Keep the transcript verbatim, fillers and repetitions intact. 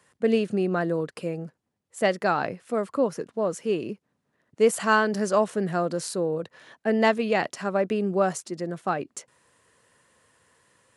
"Believe me, my lord king," said Guy, for of course it was he, "this hand has often held a sword, and never yet have I been worsted in a fight."